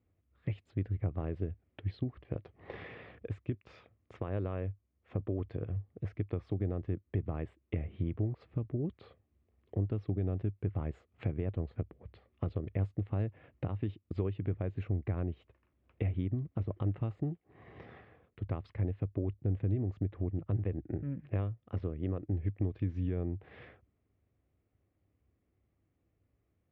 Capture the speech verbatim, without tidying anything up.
rechtswidrigerweise durchsucht wird. Es gibt zweierlei Verbote. Es gibt das sogenannte Beweiserhebungsverbot und das sogenannte Beweisverwertungsverbot. Also im ersten Fall darf ich solche Beweise schon gar nicht erheben, also anfassen. Du darfst keine verbotenen Vernehmungsmethoden anwenden. Mhm. Ja, also jemanden hypnotisieren